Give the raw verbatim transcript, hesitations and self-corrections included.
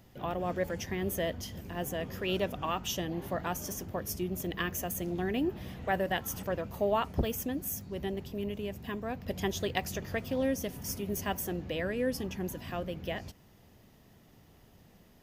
Ottawa River Transit as a creative option for us to support students in accessing learning, whether that's for their co-op placements within the community of Pembroke, potentially extracurriculars if students have some barriers in terms of how they get